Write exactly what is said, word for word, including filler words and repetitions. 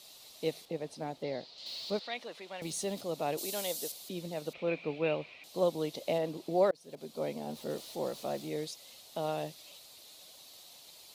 if if it's not there. But frankly, if we want to be cynical about it, we don't have to even have the political will globally to end wars that have been going on for four or five years. Uh,